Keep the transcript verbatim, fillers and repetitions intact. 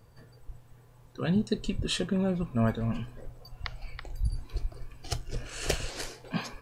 Do I need to keep the shipping label? No, I don't.